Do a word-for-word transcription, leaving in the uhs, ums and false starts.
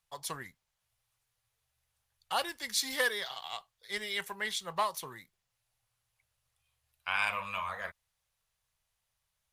Tariq. I didn't think she had uh, any information about Tariq. I don't know. I got